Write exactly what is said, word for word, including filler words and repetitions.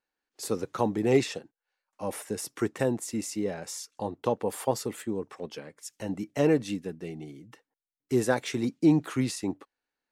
So the combination of this pretend C C S on top of fossil fuel projects and the energy that they need is actually increasing